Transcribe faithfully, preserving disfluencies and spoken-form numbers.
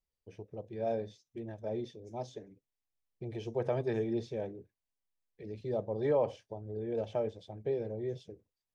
o sus propiedades, bienes raíces, demás, en, en que supuestamente es la iglesia el- elegida por Dios, cuando le dio las llaves a San Pedro y eso.